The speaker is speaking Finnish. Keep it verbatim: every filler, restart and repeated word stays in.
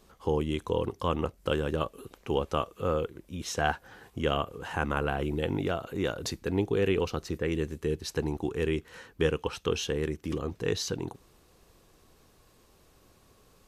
H J K:n kannattaja ja tuota, ö, isä ja hämäläinen ja, ja sitten niin kuin eri osat siitä identiteetistä niin kuin eri verkostoissa ja eri tilanteissa. Niin kuin.